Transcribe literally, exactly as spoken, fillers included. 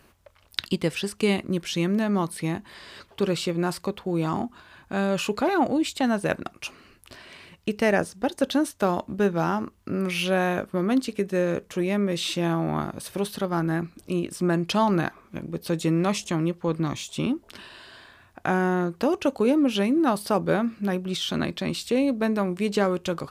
I te wszystkie nieprzyjemne emocje, które się w nas kotłują, szukają ujścia na zewnątrz. I teraz bardzo często bywa, że w momencie, kiedy czujemy się sfrustrowane i zmęczone jakby codziennością niepłodności, to oczekujemy, że inne osoby, najbliższe najczęściej, będą wiedziały, czego